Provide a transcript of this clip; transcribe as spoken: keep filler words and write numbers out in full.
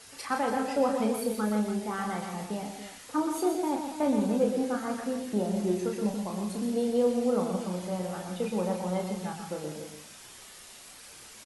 茶百道是我很喜欢的一家奶茶店，他们现在在你那个地方还可以点，比如说什么黄金椰椰乌龙什么之类的嘛，这是我在国内经常喝的。